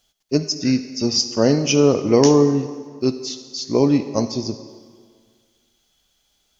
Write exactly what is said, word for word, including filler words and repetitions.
Instead, the stranger lowered it slowly onto the